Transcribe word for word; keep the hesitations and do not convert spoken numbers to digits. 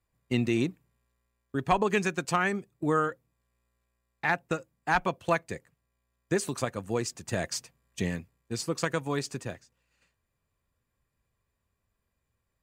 Indeed. Republicans at the time were at the apoplectic. This looks like a voice to text, Jan. This looks like a voice to text.